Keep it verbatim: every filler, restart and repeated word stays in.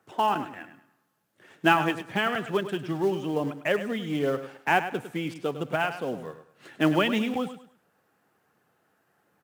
upon him. Now his parents went to Jerusalem every year at the feast of the Passover. And when he was